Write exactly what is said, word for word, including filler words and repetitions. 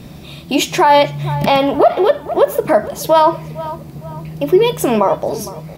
You should try it. And what what what's the purpose? Well, if we make some marbles,